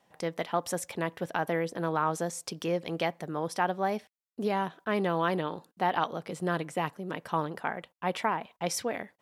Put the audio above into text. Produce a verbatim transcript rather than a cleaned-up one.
that helps us connect with others and allows us to give and get the most out of life, yeah, I know, I know, that outlook is not exactly my calling card. I try, I swear.